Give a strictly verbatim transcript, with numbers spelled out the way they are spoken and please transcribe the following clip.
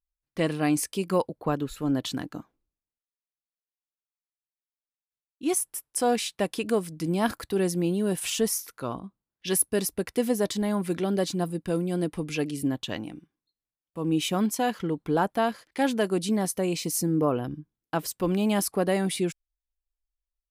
terrańskiego Układu Słonecznego. Jest coś takiego w dniach, które zmieniły wszystko, że z perspektywy zaczynają wyglądać na wypełnione po brzegi znaczeniem. Po miesiącach lub latach każda godzina staje się symbolem, a wspomnienia składają się już